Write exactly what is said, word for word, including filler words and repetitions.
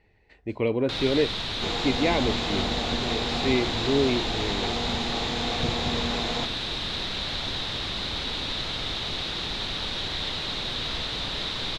di collaborazione, chiediamoci eh, se noi eh,